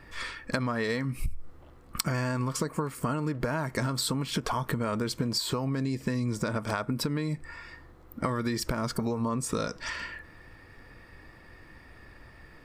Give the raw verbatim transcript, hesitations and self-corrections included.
M I A. And looks like we're finally back. I have so much to talk about. There's been so many things that have happened to me over these past couple of months that